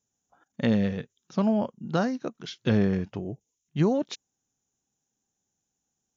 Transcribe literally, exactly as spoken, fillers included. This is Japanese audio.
えーその大学、えーと、幼稚